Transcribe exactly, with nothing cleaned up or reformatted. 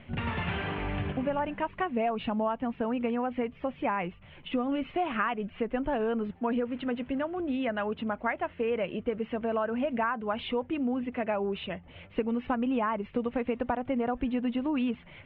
Um velório em Cascavel chamou a atenção e ganhou as redes sociais. João Luiz Ferrari, de setenta anos, morreu vítima de pneumonia na última quarta-feira e teve seu velório regado a chopp e música gaúcha. Segundo os familiares, tudo foi feito para atender ao pedido de Luiz,